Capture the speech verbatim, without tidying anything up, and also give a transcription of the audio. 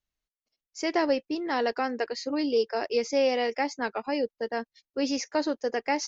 Seda võib pinnale kanda kas rulliga ja seejärel käsnaga hajutada või siis kasutada käsna